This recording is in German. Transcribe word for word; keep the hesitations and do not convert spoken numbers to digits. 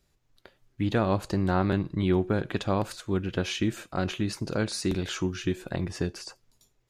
Wieder auf den Namen "Niobe" getauft, wurde das Schiff anschließend als Segelschulschiff eingesetzt.